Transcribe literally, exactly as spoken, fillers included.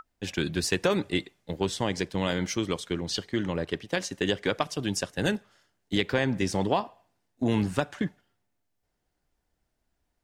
de, de cet homme, et on ressent exactement la même chose lorsque l'on circule dans la capitale, c'est-à-dire qu'à partir d'une certaine heure, il y a quand même des endroits où on ne va plus.